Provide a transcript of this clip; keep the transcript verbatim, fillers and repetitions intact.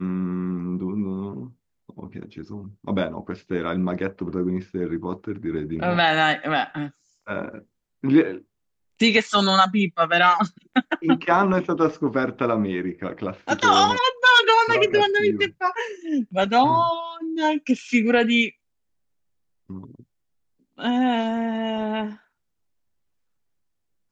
Mm, du- no. Ok, ci sono. Vabbè, no, questo era il maghetto protagonista di Harry Potter, direi di no. Vabbè, dai, vabbè. Eh, le- Sì che sono una pippa, però. in che anno è stata scoperta l'America? Classicone, Madonna, Madonna, però che domanda mi cattivo. stai fa? Madonna, che figura di... Mm. Eh,